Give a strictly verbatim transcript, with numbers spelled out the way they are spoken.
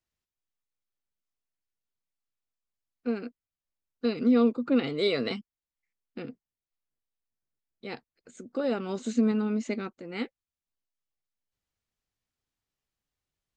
うん。うん、日本国内でいいよね。うん。いや、すっごいあの、おすすめのお店があってね。